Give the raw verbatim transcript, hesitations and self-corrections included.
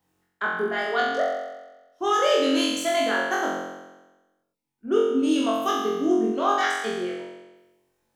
Abdoulaye Wade horeejo leydi Sénégal tata ɗuɗɗuniima fodde duuɓi noogas e jeegom